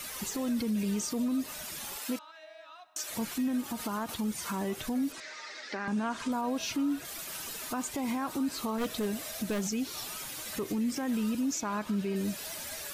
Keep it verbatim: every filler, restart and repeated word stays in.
so in den Lesungen mit offenen Erwartungshaltung danach lauschen, was der Herr uns heute über sich für unser Leben sagen will.